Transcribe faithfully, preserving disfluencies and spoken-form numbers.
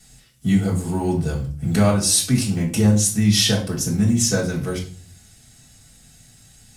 You have ruled them. And God is speaking against these shepherds. And then he says in verse